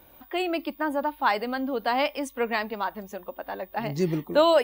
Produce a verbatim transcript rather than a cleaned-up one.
वाकई में कितना ज्यादा फायदेमंद होता है इस प्रोग्राम के माध्यम से उनको पता लगता है। जी बिल्कुल। तो